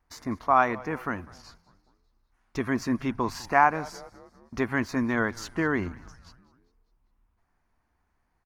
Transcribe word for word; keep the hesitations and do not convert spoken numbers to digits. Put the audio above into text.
imply a difference. Difference in people's status, difference in their experience.